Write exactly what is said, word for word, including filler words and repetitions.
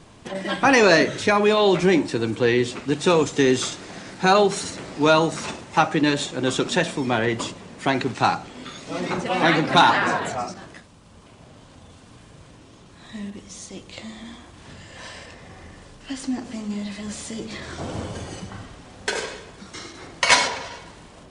Anyway, shall we all drink to them, please? The toast is health, wealth, happiness and a successful marriage, Frank and Pat. Frank and Pat. I'm a bit sick. Pass me that thing there, I feel sick.